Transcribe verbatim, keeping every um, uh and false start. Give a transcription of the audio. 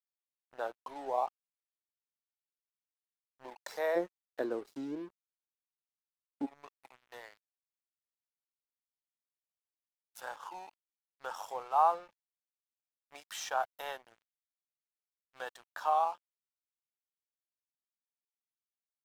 Nagua, Nuke Elohim, Umune, Vehu Mecholal, Mipshaenu, Meduka,